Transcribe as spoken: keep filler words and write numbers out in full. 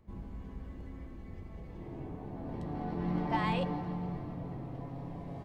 Cái